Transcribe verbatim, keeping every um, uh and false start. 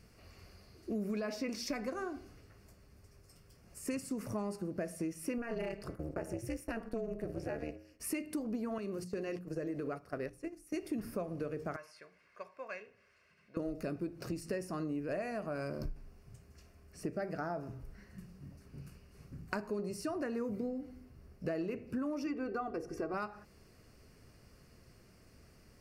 où vous lâchez le chagrin. Ces souffrances que vous passez, ces mal-être que vous passez, ces symptômes que vous avez, ces tourbillons émotionnels que vous allez devoir traverser, c'est une forme de réparation corporelle. Donc un peu de tristesse en hiver, euh, c'est pas grave. À condition d'aller au bout, d'aller plonger dedans, parce que ça va